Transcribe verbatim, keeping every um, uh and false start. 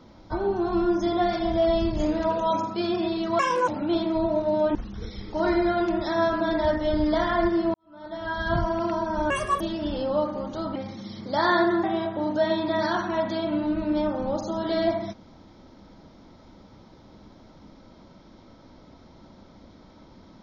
أنزل إليه من ربه والمؤمنون كل آمن بالله وملائكته وكتبه لا نفرق بين أحد من رسله